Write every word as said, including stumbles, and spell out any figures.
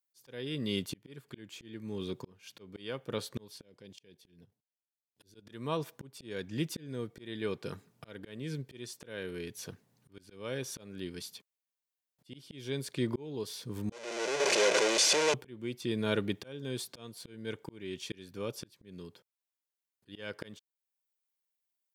Настроение и теперь включили музыку, чтобы я проснулся окончательно. Задремал в пути от длительного перелета, организм перестраивается, вызывая сонливость. Тихий женский голос в модуле оповестил о прибытии на орбитальную станцию Меркурия через двадцать минут. Я окончательно